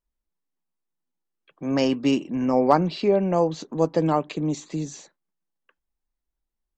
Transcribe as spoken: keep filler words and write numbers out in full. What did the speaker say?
Maybe no one here knows what an alchemist is?